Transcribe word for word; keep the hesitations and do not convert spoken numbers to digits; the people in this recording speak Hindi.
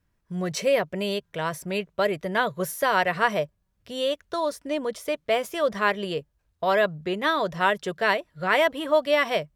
मुझे अपने एक क्लासमेट पर इतना गुस्सा आ रहा है कि एक तो उसने मुझसे पैसे उधार लिए और अब बिना उधार चुकाए गायब ही हो गया है।